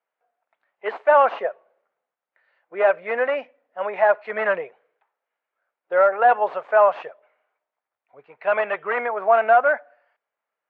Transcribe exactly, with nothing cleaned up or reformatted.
is fellowship. We have unity and we have community. There are levels of fellowship. We can come into agreement with one another